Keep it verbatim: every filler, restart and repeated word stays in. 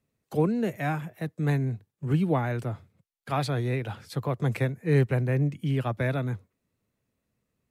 Grundene er, at man rewilder græsarealer så godt man kan, øh, blandt andet i rabatterne.